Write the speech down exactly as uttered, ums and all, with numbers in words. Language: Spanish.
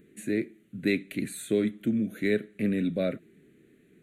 de que soy tu mujer en el barco.